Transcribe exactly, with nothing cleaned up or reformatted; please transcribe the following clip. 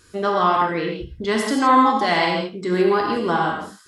the lottery. Just a normal day, doing what you love.